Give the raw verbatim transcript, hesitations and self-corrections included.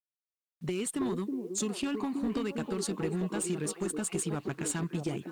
De este modo, surgió el conjunto de catorce preguntas y respuestas que Sivaprakasam Pillai